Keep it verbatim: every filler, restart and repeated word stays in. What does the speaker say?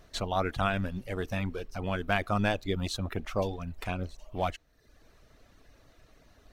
It's a lot of time and everything, but I wanted back on that to give me some control and kind of watch